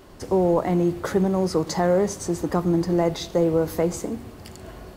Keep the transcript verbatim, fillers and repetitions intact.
Or any criminals or terrorists, as the government alleged they were facing?